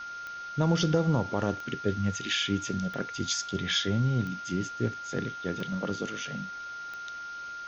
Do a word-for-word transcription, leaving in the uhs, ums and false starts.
Нам уже давно пора предпринять решительные практические решения или действия в целях ядерного разоружения.